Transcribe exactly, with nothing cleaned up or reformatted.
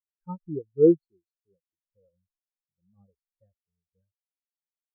copy of verses, corrected Carol, with a modest caption of breath.